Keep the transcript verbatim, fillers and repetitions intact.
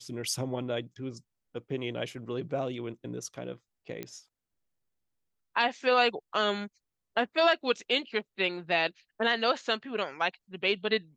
or someone I, whose opinion I should really value in, in this kind of case. I feel like um I feel like what's interesting that, and I know some people don't like the debate, but it